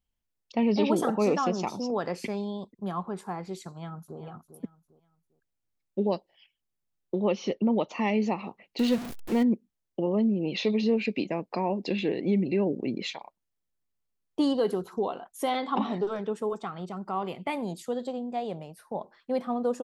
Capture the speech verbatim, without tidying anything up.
但是就是我会有些想象。你听我的声音描绘出来是什么样子的样子样子样子。我我先那我猜一下哈，就是那你我问你，你是不是就是比较高，就是一米六五以上？第一个就错了，虽然他们很多人都说我长了一张高脸，但你说的这个应该也没错，因为他们都说